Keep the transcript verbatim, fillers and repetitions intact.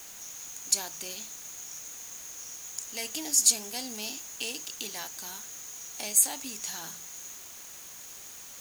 जाते, लेकिन उस जंगल में एक इलाका ऐसा भी था